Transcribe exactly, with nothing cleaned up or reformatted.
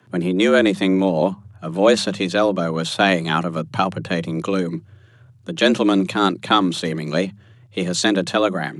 When he knew anything more, a voice at his elbow was saying out of a palpitating gloom, "The gentleman can't come, seemingly. He has sent a telegram."